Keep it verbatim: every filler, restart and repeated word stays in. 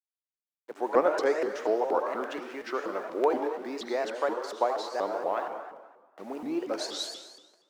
If we're going to take control of our energy future and avoid these gas price spikes down the line, then we need a system